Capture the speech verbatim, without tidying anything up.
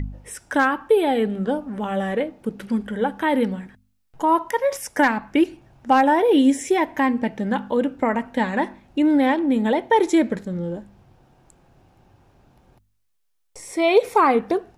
Scrap ചെയ്യുക എന്നത് വളരെ ബുദ്ധിമുട്ടുള്ള കാര്യമാണ്. കോക്കനട്ട് സ്ക്രാപ്പിംഗ് വളരെ ഈസി ആക്കാൻ പറ്റുന്ന ഒരു പ്രൊഡക്റ്റാണ് ഇന്ന് ഞാൻ നിങ്ങളെ പരിചയപ്പെടുത്തുന്നത്. സേഫായിട്ടും